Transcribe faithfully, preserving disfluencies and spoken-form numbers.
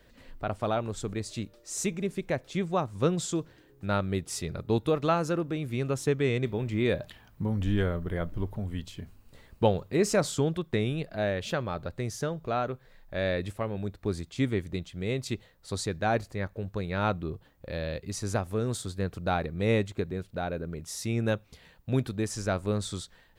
para falarmos sobre este significativo avanço na medicina. doutor Lázaro, bem-vindo à C B N, bom dia. Bom dia, obrigado pelo convite. Bom, esse assunto tem é, chamado a atenção, claro, é, de forma muito positiva, evidentemente. A sociedade tem acompanhado é, esses avanços dentro da área médica, dentro da área da medicina. Muito desses avanços